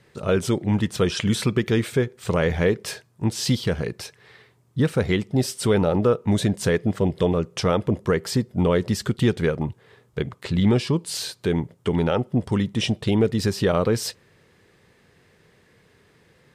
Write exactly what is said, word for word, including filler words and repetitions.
Also um die zwei Schlüsselbegriffe Freiheit und Sicherheit. Ihr Verhältnis zueinander muss in Zeiten von Donald Trump und Brexit neu diskutiert werden. Beim Klimaschutz, dem dominanten politischen Thema dieses Jahres,